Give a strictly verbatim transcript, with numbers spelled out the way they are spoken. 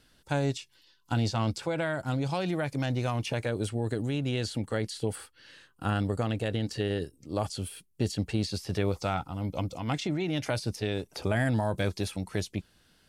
page, and he's on Twitter, and we highly recommend you go and check out his work. It really is some great stuff, and we're going to get into lots of bits and pieces to do with that. And I'm I'm, I'm actually really interested to to learn more about this one, Chris.